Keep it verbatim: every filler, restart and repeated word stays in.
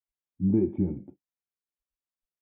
Legend.